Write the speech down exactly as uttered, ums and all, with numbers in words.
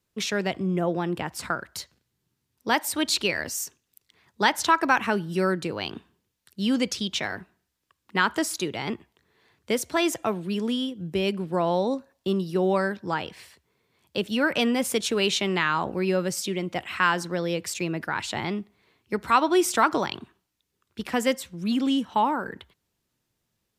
sure that no one gets hurt. Let's switch gears. Let's talk about how you're doing. You, the teacher, not the student. This plays a really big role in your life. If you're in this situation now where you have a student that has really extreme aggression, you're probably struggling because it's really hard.